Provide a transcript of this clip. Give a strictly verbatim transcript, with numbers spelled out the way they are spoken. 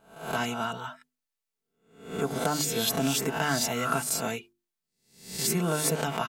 taivaalla. Joku tanssijoista nosti päänsä ja katsoi. Ja silloin se tapahtui.